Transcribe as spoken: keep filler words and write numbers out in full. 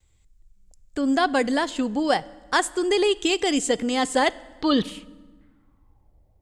तुं'दा बडला शुभ होऐ। अस तुं'दे लेई केह् करी सकने आं, सर? पुलस